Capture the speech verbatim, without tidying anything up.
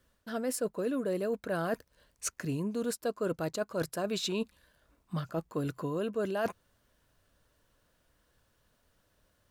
हांवें सकयल उडयले उपरांत स्क्रीन दुरुस्त करपाच्या खर्चाविशीं म्हाका कलकल भरला.